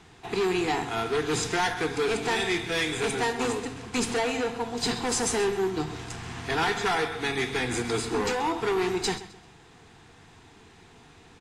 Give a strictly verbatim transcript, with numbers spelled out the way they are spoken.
prioridad. Uh, they're distracted with están, many things in están this world. distraídos con muchas cosas en el mundo. And I tried many things in this world. Yo probé muchas cosas.